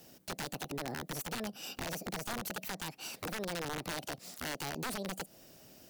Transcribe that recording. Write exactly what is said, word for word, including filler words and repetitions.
tutaj, tak jak było, pozostawiamy, pozostawiamy przy tych kwotach, dwa miliony na projekty, te duże inwestycje.